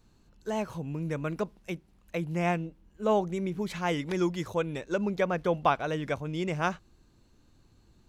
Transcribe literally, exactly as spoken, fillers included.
แรกของมึงเดี๋ยวมันก็ไอไอแนนโลกนี้มีผู้ชายอีกไม่รู้กี่คนเนี่ยแล้วมึงจะมาจมปากอะไรอยู่กับคนนี้เนี่ยฮะ